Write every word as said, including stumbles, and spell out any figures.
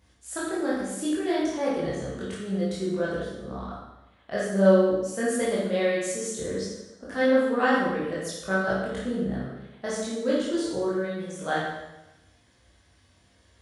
something like a secret antagonism between the two brothers-in-law, as though, since they had married sisters, a kind of rivalry had sprung up between them as to which was ordering his life